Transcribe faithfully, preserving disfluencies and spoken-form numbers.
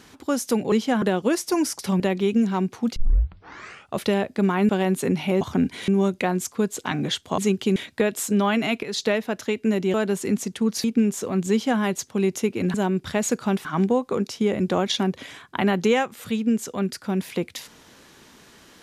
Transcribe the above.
Abrüstung oder der Rüstungston dagegen haben Putin auf der Gemeinkonferenz in Helsinki nur ganz kurz angesprochen. Götz Neuneck ist stellvertretender Direktor des Instituts Friedens- und Sicherheitspolitik in seinem Pressekonferenz in Hamburg und hier in Deutschland einer der Friedens- und Konflikt